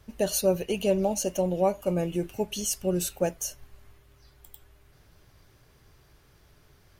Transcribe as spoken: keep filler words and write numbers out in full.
perçoivent également cet endroit comme un lieu propice pour le squat.